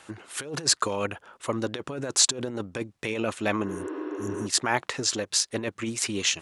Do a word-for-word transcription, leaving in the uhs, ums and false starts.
filled his gourd from the dipper that stood in the big pail of lemonade, and he smacked his lips in appreciation.